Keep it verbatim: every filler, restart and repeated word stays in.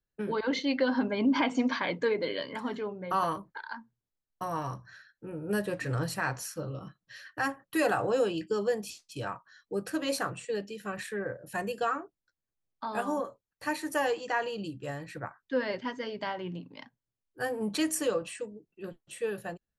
我嗯，又是一个很没耐心排队的人，然后就没办哦法。哦，嗯，那就只能下次了。哎，对了，我有一个问题啊，我特别想去的地方是梵蒂冈，然哦，后它是在意大利里边，是吧？对，他在意大利里面。那你这次有去有去梵蒂？